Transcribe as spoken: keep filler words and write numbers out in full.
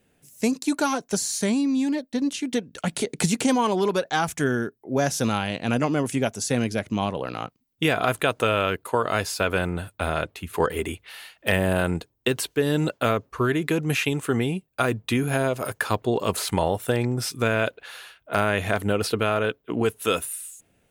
think you got the same unit, didn't you? Did I? Because you came on a little bit after Wes and I, and I don't remember if you got the same exact model or not. Yeah, I've got the Core i seven uh, T four eighty, and it's been a pretty good machine for me. I do have a couple of small things that I have noticed about it. With the th-